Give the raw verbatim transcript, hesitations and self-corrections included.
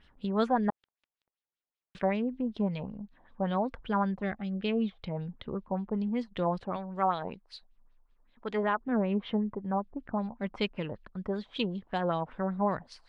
He was at the very beginning, when old Planter engaged him to accompany his daughter on rides, but his admiration did not become articulate until she fell off her horse.